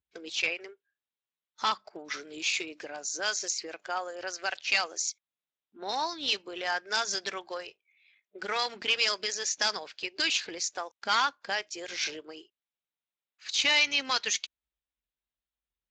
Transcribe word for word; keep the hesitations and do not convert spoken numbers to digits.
намечаемым, а к ужину еще и гроза засверкала и разворчалась. Молнии были одна за другой. Гром гремел без остановки, дождь хлестал как одержимый. В чайной матушке